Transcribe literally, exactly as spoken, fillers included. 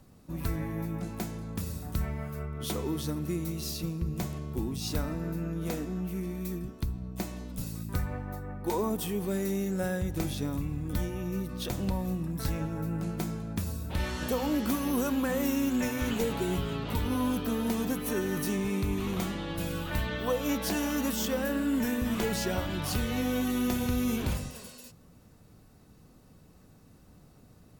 受伤的心不想言语，过去未来都像一场梦境，痛苦和美丽留给孤独的自己，未知的旋律又响起。